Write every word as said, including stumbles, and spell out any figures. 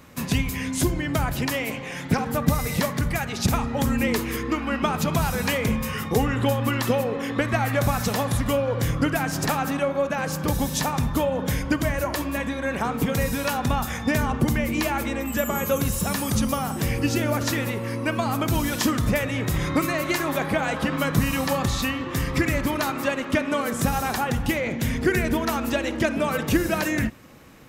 숨이 막히네. 답답함이 혀끝까지 차오르네. 눈물마저 마르네. 울고 물고 매달려봤자 헛수고 널 다시 찾으려고 다시 또 꾹 참고 내 외로운 날들은 한편의 드라마. 내 아픔의 이야기는 제발 더 이상 묻지마. 이제 확실히 내 마음을 보여줄 테니 넌 내게로 가까이 긴 말 필요 없이. 그래도 남자니까 널 사랑할게. 그래도 남자니까 널 기다릴